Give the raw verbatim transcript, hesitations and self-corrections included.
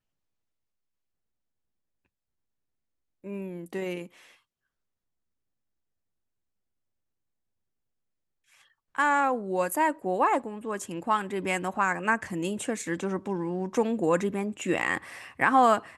嗯，对。啊，我在国外工作情况这边的话，那肯定确实就是不如中国这边卷。然后